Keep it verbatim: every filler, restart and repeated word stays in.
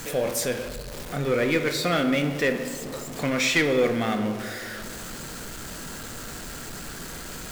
Forze. Allora, io personalmente conoscevo Dormammu.